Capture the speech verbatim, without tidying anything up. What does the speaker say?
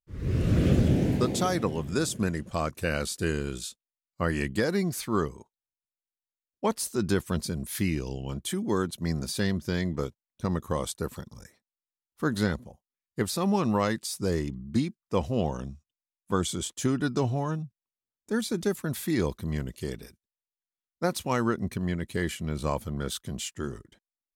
The title of this mini-podcast is, Are You Getting Through? What's the difference in feel when two words mean the same thing but come across differently? For example, if someone writes they beeped the horn versus tooted the horn, there's a different feel communicated. That's why written communication is often misconstrued.